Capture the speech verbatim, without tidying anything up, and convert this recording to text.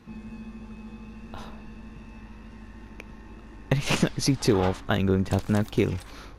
Anything I see two of, I'm going to have to now kill.